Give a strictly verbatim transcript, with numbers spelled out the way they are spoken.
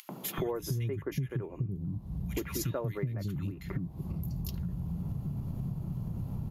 for the Sacred Triduum, which we celebrate next week.